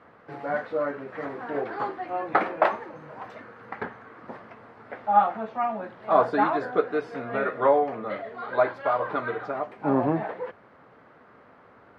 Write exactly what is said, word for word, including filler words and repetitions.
Backside and coming forward. Uh, what's wrong with Oh, so you just put this and let it roll and the light spot will come to the top? Mm-hmm.